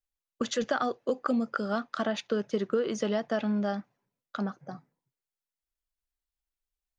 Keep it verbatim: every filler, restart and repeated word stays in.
Учурда ал УКМКга караштуу тергөө изоляторунда камакта.